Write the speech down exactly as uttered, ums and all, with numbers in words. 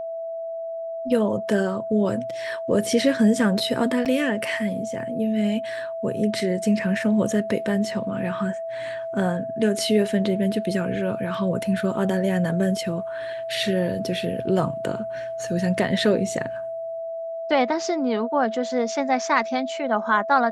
有的，我我其实很想去澳大利亚看一下，因为我一直经常生活在北半球嘛，然后，嗯，六七月份这边就比较热，然后我听说澳大利亚南半球是就是冷的，所以我想感受一下。对，但是你如果就是现在夏天去的话，到了